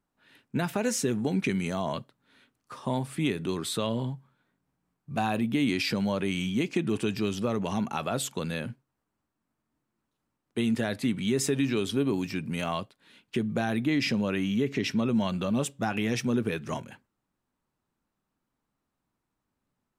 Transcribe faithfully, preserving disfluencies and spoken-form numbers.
نفر سوم که میاد کافیه درسا برگه شماره یک دوتا جزوه رو با هم عوض کنه. به این ترتیب یه سری جزوه به وجود میاد که برگه شماره یکش مال مانداناست، بقیهش مال پدرامه.